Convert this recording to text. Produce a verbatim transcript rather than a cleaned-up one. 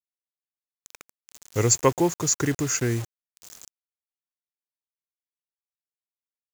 Распаковка скрепышей.